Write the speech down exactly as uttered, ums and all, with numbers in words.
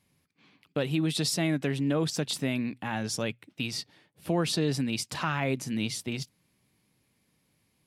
But he was just saying that there's no such thing as like these forces and these tides and these these